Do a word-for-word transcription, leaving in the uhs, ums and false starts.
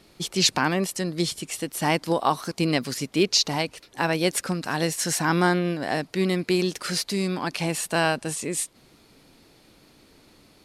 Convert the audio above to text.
Die spannendste und wichtigste Zeit, wo auch die Nervosität steigt. Aber jetzt kommt alles zusammen, Bühnenbild, Kostüm, Orchester, das ist